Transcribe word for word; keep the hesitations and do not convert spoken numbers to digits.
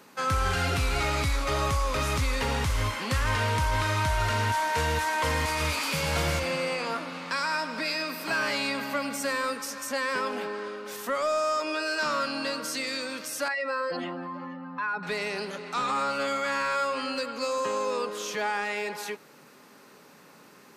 Town to town, from London to Taiwan, I've been all around the globe trying to